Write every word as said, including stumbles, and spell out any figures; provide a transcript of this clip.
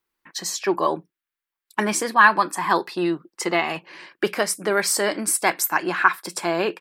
to struggle. And this is why I want to help you today, because there are certain steps that you have to take